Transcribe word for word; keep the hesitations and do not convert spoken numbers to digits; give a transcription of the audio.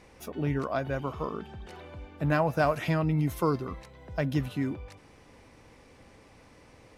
leader I've ever heard. And now, without hounding you further, I give you